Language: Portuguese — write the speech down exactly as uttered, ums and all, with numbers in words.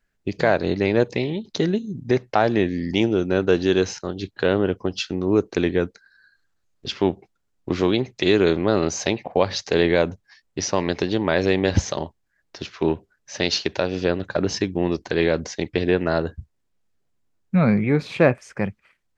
E, cara, ele ainda tem aquele detalhe lindo, né, da direção de câmera, continua, tá ligado? Tipo, o jogo inteiro, mano, sem corte, tá ligado? Isso aumenta demais a imersão. Tu, tipo, sente que tá vivendo cada segundo, tá ligado? Sem perder nada. Não, e os chefes, cara?